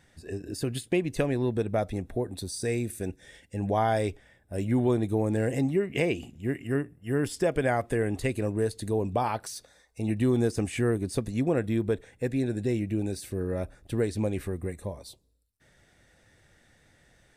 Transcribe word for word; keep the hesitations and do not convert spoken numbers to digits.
So just maybe tell me a little bit about the importance of SAFE and, and why uh, you're willing to go in there. And you're, hey, you're, you're, you're stepping out there and taking a risk to go and box. And you're doing this, I'm sure it's something you want to do, but at the end of the day, you're doing this for uh, to raise money for a great cause.